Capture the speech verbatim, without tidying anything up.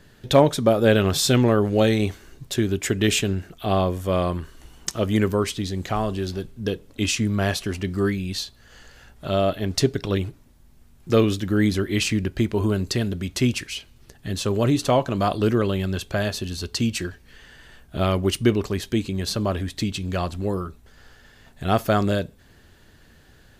It talks about that in a similar way to the tradition of um, of universities and colleges that, that issue master's degrees. Uh, and typically those degrees are issued to people who intend to be teachers. And so what he's talking about literally in this passage is a teacher, uh, which biblically speaking is somebody who's teaching God's Word. And I found that